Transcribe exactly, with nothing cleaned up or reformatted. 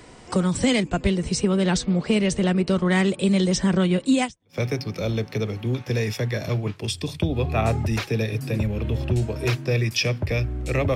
conocer el papel decisivo de las mujeres del ámbito rural en el desarrollo. Y hasta فاتت وتقلب كده بهدوء تلاقي فجأة أول بوست خطوبة، تعدي تلاقي التاني برضه خطوبة، التالت شبكة، الرابع